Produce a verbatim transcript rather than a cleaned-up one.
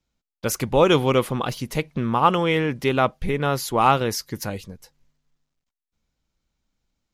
Das Gebäude wurde vom Architekten Manuel de la Pena Suárez gezeichnet.